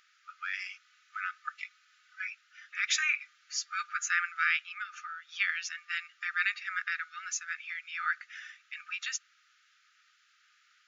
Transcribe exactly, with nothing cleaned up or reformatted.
away when I'm working. Right. I actually spoke with Simon via email for years, and then I ran into him at a wellness event here in New York, and we just